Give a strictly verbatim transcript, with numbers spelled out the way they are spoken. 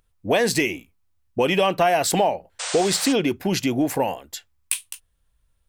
Wednesday, body don tire small, but we still dey push dey go front.